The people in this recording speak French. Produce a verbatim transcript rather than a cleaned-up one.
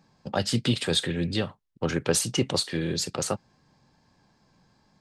Atypique, tu vois ce que je veux te dire? Bon, je vais pas citer parce que c'est pas ça.